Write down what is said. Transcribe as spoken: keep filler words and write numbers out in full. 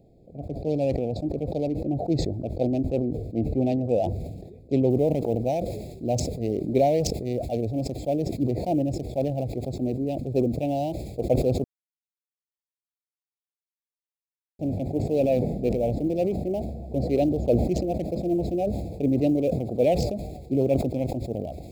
respecto de la declaración que prestó la víctima en juicio, actualmente veintiún años de edad. Él logró recordar las eh, graves eh, agresiones sexuales y vejámenes sexuales a las que fue sometida desde temprana edad por parte de su en el transcurso de la declaración de la víctima, considerando su altísima afectación emocional, permitiéndole recuperarse y lograr continuar con su relato.